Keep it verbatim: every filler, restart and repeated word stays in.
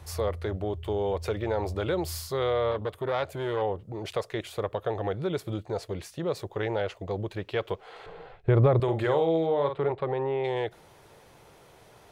ar tai būtų atsarginiams dalims, bet kuriuo atveju šitas skaičius yra pakankamai didelis, vidutinės valstybės, Ukraina, aišku, galbūt reikėtų ir dar daugiau, turint omeny,